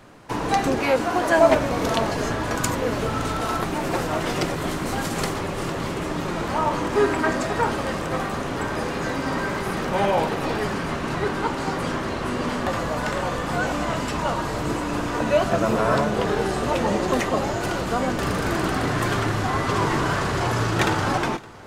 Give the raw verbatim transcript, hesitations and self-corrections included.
두 개 포장. 잠깐만.